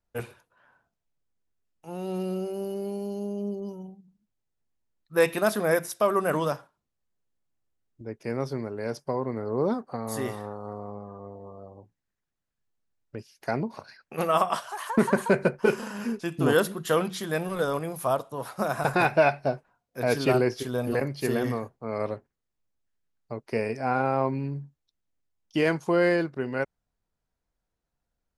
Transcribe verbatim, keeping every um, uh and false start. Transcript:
Mm, ¿De qué nacionalidad es Pablo Neruda? ¿De qué nacionalidad es Pablo Neruda? Sí. Ah, ¿mexicano? No. Si tuviera No. escuchado un chileno le da un infarto. Es Ah, Chile, chila- chileno, chileno, sí. chileno. Ahora. Ok. am, ¿quién fue el primer